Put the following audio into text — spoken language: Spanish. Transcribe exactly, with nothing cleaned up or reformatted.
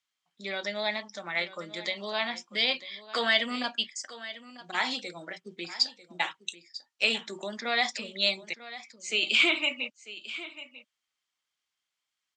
Yo no tengo ganas de tomar alcohol, yo tengo ganas de comerme una pizza. Vas y te compras tu pizza. Ya. Ey, tú controlas tu mente. Sí. Sí.